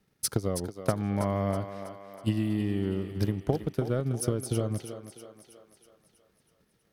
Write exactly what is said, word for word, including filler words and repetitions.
сказал. Там а, и Dream Pop, это, да, называется жанр.